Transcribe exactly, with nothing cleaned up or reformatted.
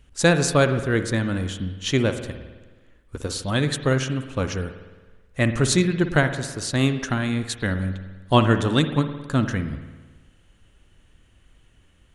Satisfied with her examination, she left him, with a slight expression of pleasure, and proceeded to practice the same trying experiment on her delinquent countryman.